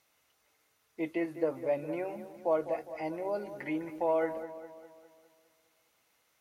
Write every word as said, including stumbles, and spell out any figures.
It is the venue for the annual Greenford